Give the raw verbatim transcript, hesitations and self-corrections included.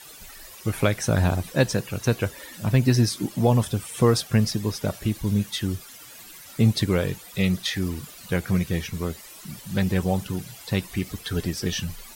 reflex I have, et cetera, et cetera. I think this is one of the first principles that people need to integrate into their communication work when they want to take people to a decision.